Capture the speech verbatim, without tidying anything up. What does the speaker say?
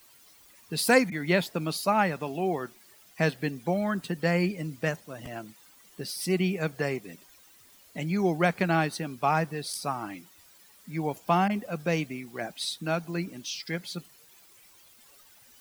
The Savior, yes, the Messiah, the Lord, has been born today in Bethlehem, the city of David. And you will recognize him by this sign. You will find a baby wrapped snugly in strips of